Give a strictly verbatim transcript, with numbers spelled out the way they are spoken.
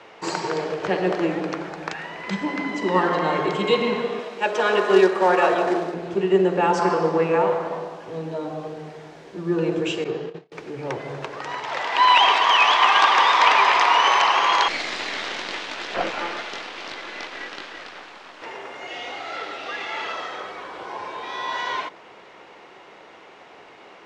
Technically too hard tonight. If you didn't have time to fill your card out, you can put it in the basket on the way out, and um, we really appreciate your help.